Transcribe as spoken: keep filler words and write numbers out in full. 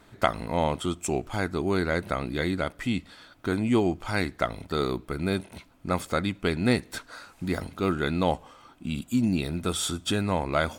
党哦，就是左派的未来党亚伊拉皮跟右派党的本内纳夫达利本内两个人哦，以一年的时间哦来